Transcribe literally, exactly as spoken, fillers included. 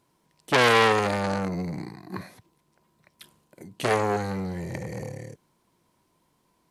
και, και